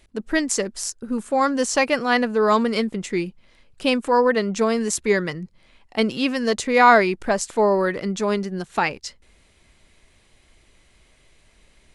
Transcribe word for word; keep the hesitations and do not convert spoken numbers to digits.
The princeps, who formed the second line of the Roman infantry, came forward and joined the spearmen, and even the triarii pressed forward and joined in the fight.